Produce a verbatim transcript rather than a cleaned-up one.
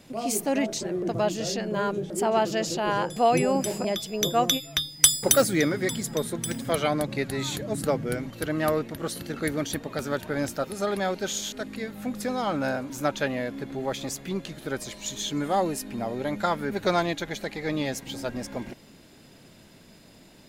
historycznym. Towarzyszy nam cała rzesza wojów, Jadźwigowie. Pokazujemy, w jaki sposób wytwarzano kiedyś ozdoby, które miały po prostu tylko i wyłącznie pokazywać pewien status, ale miały też takie funkcjonalne znaczenie, typu właśnie spinki, które coś przytrzymywały, spinały rękawy. Wykonanie czegoś takiego nie jest przesadnie skomplikowane.